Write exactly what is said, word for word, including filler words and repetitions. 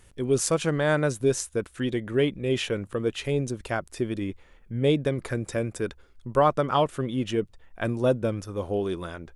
It was such a man as this that freed a great nation from the chains of captivity, made them contented, brought them out from Egypt, and led them to the Holy Land.